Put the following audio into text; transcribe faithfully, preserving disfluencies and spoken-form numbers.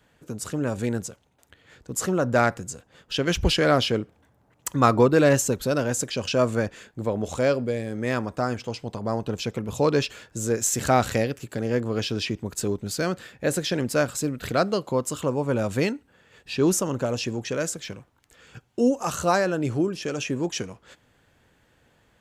אתם צריכים להבין את זה. אתם צריכים לדעת את זה. עכשיו, יש פה שאלה של מה גודל העסק, בסדר? עסק שעכשיו כבר מוכר ב-מאה, מאתיים, שלוש מאות, ארבע מאות אלף שקל בחודש, זה שיחה אחרת, כי כנראה כבר יש איזושהי התמקצעות מסוימת. עסק שנמצא יחסית בתחילת דרכו, צריך לבוא ולהבין שהוא סמנכ"ל השיווק של העסק שלו. הוא אחראי על הניהול של השיווק שלו.